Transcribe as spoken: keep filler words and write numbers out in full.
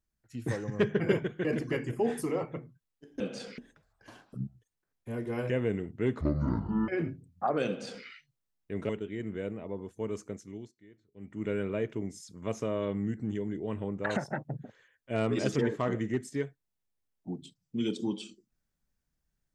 FIFA, Junge. Betty, Betty Fuchs, oder? Ja, geil. Kevin, willkommen. Abend. Wir haben gerade heute reden werden, aber bevor das Ganze losgeht und du deine Leitungswassermythen hier um die Ohren hauen darfst, ähm, erstmal die Frage, wie geht's dir? Gut, mir geht's gut.